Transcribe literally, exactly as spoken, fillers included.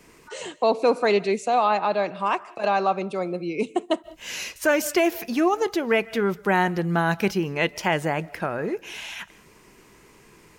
Well, feel free to do so. I, I don't hike, but I love enjoying the view. So, Steph, you're the Director of Brand and Marketing at TasAgco.